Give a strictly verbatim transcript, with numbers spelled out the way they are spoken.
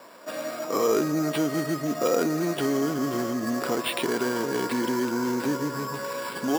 Öldüm, öldüm, kaç kere dirildim. Bu